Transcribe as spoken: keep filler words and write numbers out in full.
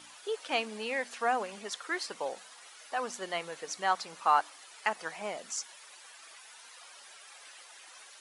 He came near throwing his crucible, that was the name of his melting pot, at their heads.